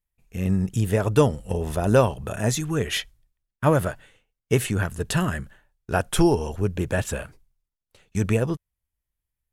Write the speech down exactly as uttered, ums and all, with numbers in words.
in Yverdon or Valorbe, as you wish. However, if you have the time, La Tour would be better. You'd be able